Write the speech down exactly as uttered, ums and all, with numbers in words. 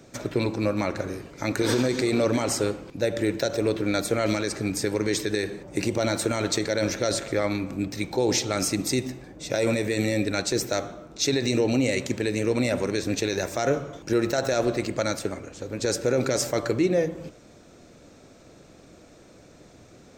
făcut un lucru normal, care am crezut noi că e normal să dai prioritate lotului național, mai ales când se vorbește de echipa națională, cei care am jucat și am în tricou și l-am simțit și ai un eveniment din acesta, cele din România, echipele din România, vorbesc, nu cele de afară, prioritatea a avut echipa națională și atunci sperăm ca să facă bine.